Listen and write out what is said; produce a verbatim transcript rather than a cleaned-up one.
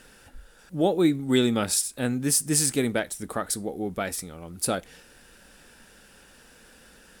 What we really must, and this this is getting back to the crux of what we're basing it on. So,